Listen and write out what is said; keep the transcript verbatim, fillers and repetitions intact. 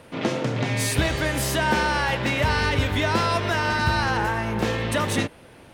Slip inside the eye of your mind. Don't you